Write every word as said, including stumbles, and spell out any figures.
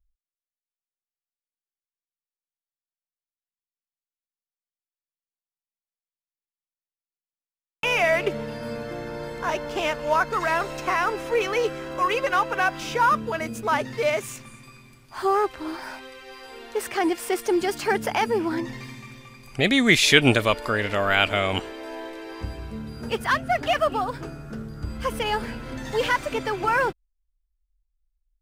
I can't walk around town freely, or even open up shop when it's like this. Horrible. This kind of system just hurts everyone. Maybe we shouldn't have upgraded our at-home. It's unforgivable! Haseo, we have to get the world